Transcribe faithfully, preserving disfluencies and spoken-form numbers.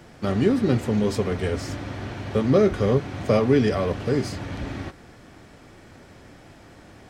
an amusement for most of our guests, but Mirko felt really out of place.